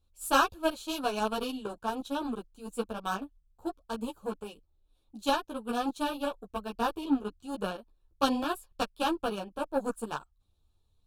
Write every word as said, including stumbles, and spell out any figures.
साठ वर्षे वयावरील लोकांच्या मृत्यूचे प्रमाण खूप अधिक होते, ज्यात रुग्णांच्या या उपगटातील मृत्यूदर पन्नास टक्क्यांपर्यंत पोहोचला.